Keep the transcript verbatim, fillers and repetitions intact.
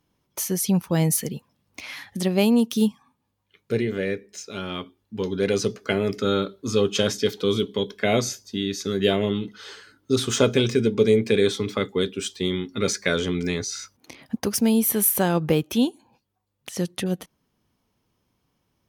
с инфлуенсъри. Здравей, Ники! Привет! А, благодаря за поканата за участие в този подкаст и се надявам за слушателите да бъде интересно това, което ще им разкажем днес. Тук сме и с а, Бети. Се чувате?